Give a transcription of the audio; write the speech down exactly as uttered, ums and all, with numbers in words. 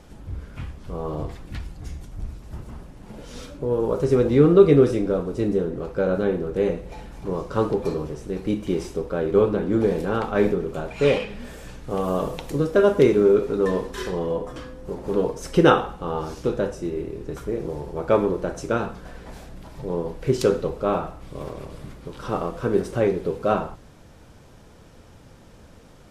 あもう私は日本の芸能人がもう全然わからないので、もう韓国のですね ビーティーエス とかいろんな有名なアイドルがあって、あの従っているのこの好きな人たちですね、もう若者たちがファッションとか髪のスタイルとか